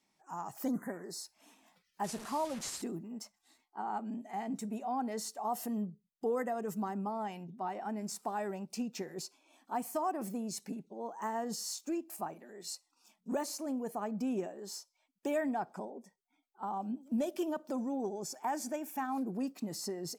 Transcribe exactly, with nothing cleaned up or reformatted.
uh, thinkers as a college student, um, and to be honest, often bored out of my mind by uninspiring teachers, I thought of these people as street fighters, wrestling with ideas, bare-knuckled, um, making up the rules as they found weaknesses